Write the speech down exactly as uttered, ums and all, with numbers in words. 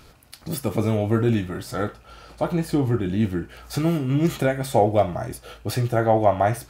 você está fazendo um over-deliver, certo? Só que nesse over-deliver, você não, não entrega só algo a mais, você entrega algo a mais